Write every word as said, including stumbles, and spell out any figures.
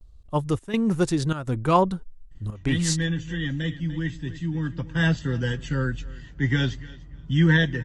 of the thing that is neither God nor beast. In your ministry and make you wish that you weren't the pastor of that church because you had to